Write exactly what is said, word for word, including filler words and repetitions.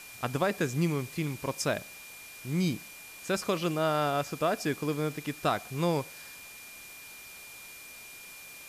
а давайте знімемо фільм про це. Ні. Це схоже на ситуацію, коли вони такі, так, ну,